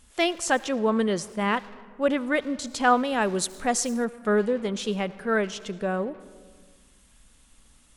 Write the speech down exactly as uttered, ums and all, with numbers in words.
Think such a woman as that would have written to tell me I was pressing her further than she had courage to go?